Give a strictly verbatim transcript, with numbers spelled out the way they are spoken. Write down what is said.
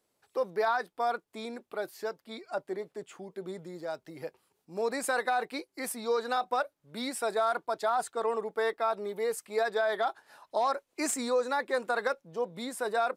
तो ब्याज पर तीन प्रतिशत की अतिरिक्त छूट भी दी जाती है। मोदी सरकार की इस योजना पर बीस हजार पचास करोड़ रुपए का निवेश किया जाएगा और इस योजना के अंतर्गत जो बीस हजार